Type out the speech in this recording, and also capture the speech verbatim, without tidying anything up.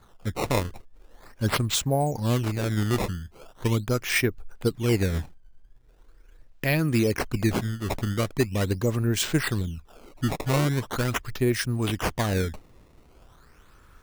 a tank, and some small arms and ammunition from a Dutch ship that lay there. And the expedition was conducted by the governor's fishermen, whose time of transportation was expired.